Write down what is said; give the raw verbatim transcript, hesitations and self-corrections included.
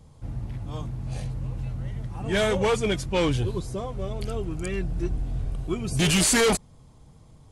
Uh, yeah, know. It was an explosion. It was something, I don't know, but man, did, we was. Did you see him?